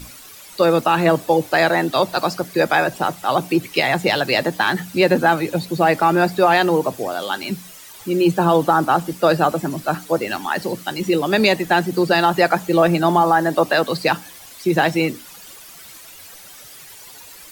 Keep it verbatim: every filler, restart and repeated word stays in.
toivotaan helppoutta ja rentoutta, koska työpäivät saattaa olla pitkiä ja siellä vietetään, vietetään joskus aikaa myös työajan ulkopuolella, niin, niin niistä halutaan taas sit toisaalta semmoista kodinomaisuutta. Niin silloin me mietitään sit usein asiakastiloihin omanlainen toteutus ja sisäisiin